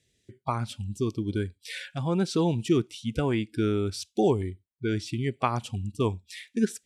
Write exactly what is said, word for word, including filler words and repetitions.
八重奏，对不对？然后那时候我们就有提到一个 Spohr 的弦乐八重奏，那个